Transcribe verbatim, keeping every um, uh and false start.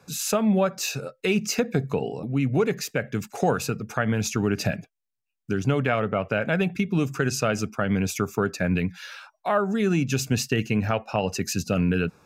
somewhat atypical. We would expect, of course, that the Prime Minister would attend. There's no doubt about that. And I think people who've criticized the Prime Minister for attending are really just mistaking how politics is done in a